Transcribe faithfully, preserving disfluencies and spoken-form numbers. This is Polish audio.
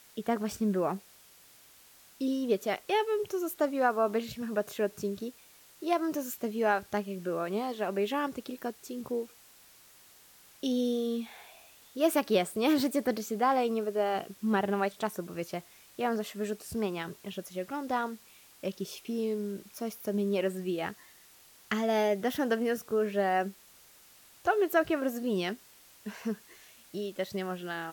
I tak właśnie było. I wiecie, ja bym to zostawiła, bo obejrzeliśmy chyba trzy odcinki. I ja bym to zostawiła tak, jak było, nie? Że obejrzałam te kilka odcinków. I jest jak jest, nie? Życie toczy się dalej, nie będę marnować czasu, bo wiecie, ja mam zawsze wyrzuty sumienia, że coś oglądam, jakiś film, coś, co mnie nie rozwija. Ale doszłam do wniosku, że to mnie całkiem rozwinie. I też nie można